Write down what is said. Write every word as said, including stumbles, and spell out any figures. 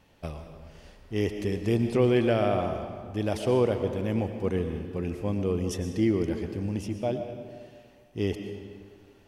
Este, dentro de, la, de las obras que tenemos por el, por el Fondo de Incentivo de la Gestión Municipal, este,